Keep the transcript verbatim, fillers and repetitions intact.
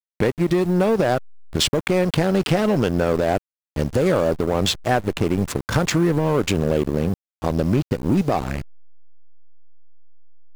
Bet you didn't know that. The Spokane County cattlemen know that, and they are the ones advocating for country of origin labeling on the meat that we buy.